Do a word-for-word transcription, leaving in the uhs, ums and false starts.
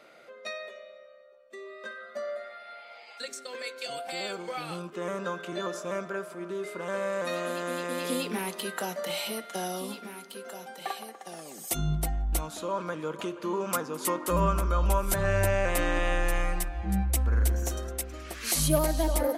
Entendam que eu sempre fui de frente. Heat Mac, you got the hit though. Heat Mac, you got the hit though. Não sou melhor que tu, mas eu só tô no meu momento.